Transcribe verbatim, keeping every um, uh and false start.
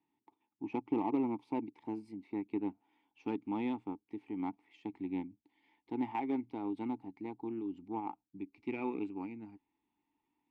وشكل العضلة نفسها بيتخزّن فيها كده شوية مَيّة، فبتفرق معاك في الشكل جامد. تاني حاجة أنت أوزانك هتلاقيها كل أسبوع بالكتير أوي أسبوعين هت